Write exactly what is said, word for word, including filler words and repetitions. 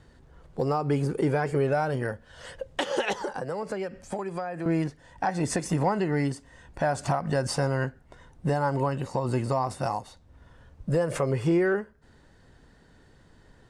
will now be evacuated out of here. And then once I get forty-five degrees, actually sixty-one degrees past top dead center, then I'm going to close the exhaust valves. Then from here